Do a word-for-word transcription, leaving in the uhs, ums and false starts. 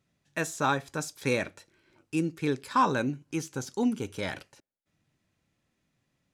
Es säuft das Pferd. In Pilkallen ist das umgekehrt.